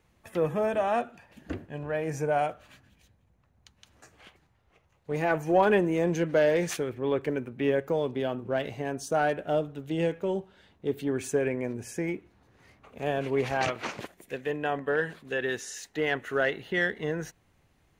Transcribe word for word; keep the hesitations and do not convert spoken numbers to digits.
the hood up and raise it up. We have one in the engine bay, so if we're looking at the vehicle, it would be on the right-hand side of the vehicle if you were sitting in the seat. And we have the V I N number that is stamped right here in.